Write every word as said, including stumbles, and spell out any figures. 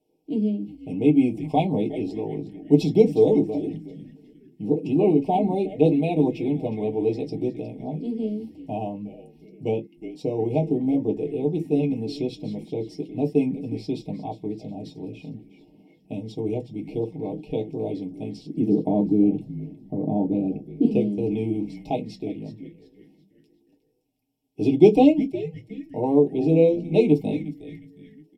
Mm-hmm. And maybe the crime rate is low, which is good for everybody. You lower the crime rate, doesn't matter what your income level is, that's a good thing, right? Mm-hmm. Um, but, so we have to remember that everything in the system affects it. Nothing in the system operates in isolation. And so we have to be careful about characterizing things as either all good or all bad. Mm-hmm. Take the new Titan Stadium. Is it a good thing? Or is it a negative thing?